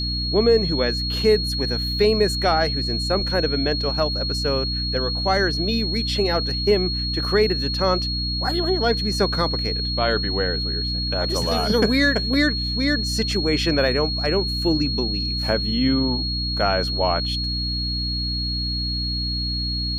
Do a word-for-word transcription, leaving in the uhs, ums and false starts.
Woman who has kids with a famous guy who's in some kind of a mental health episode that requires me reaching out to him to create a detente. Why do you want your life to be so complicated? Buyer beware is what you're saying. That's just, a lot. It's a weird, weird, weird situation that I don't, I don't fully believe. Have you guys watched